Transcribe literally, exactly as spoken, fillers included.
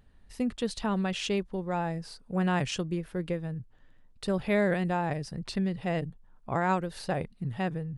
Think just how my shape will rise when I shall be forgiven, till hair and eyes and timid head are out of sight in heaven.